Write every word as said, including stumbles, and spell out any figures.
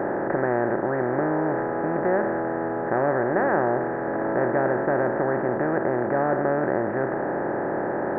command remove E diff. However, now they've got it set up so we can do it in God mode and just